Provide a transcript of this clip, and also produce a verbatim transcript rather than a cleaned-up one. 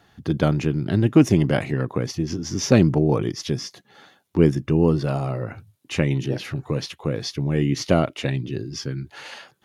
the dungeon. And the good thing about HeroQuest is it's the same board. It's just where the doors are changes yeah. from quest to quest, and where you start changes. And